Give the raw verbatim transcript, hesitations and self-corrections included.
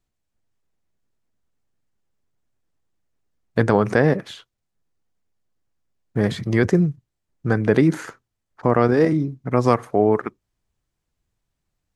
انت ما قلتهاش. ماشي، نيوتن، مندليف، فاراداي، رذرفورد.